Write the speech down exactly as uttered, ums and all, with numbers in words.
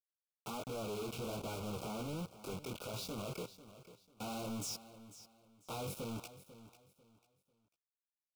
at what age would I buy my family? Good, good question, I like it. And I think